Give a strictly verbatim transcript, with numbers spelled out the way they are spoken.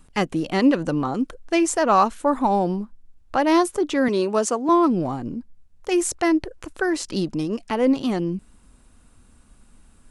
At the end of the month, they set off for home. But as the journey was a long one, they spent the first evening at an inn.